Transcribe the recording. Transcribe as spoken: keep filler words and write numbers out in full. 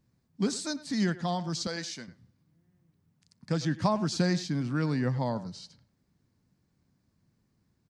Listen to your conversation, because your conversation is really your harvest.